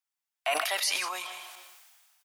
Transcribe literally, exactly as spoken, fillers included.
Angrebsivrig.